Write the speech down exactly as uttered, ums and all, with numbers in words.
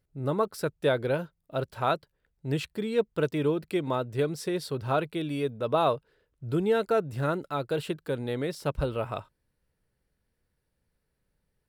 नमक सत्याग्रह अर्थात् निष्क्रिय प्रतिरोध के माध्यम से सुधार के लिए दबाव दुनिया का ध्यान आकर्षित करने में सफल रहा।